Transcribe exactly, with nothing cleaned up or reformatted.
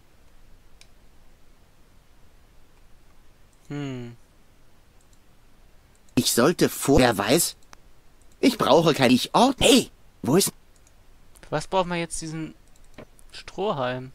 Hm. Ich sollte vor... Wer weiß? Ich brauche kein... Ich Ort... Hey! Wo ist... Was braucht man jetzt diesen Strohhalm?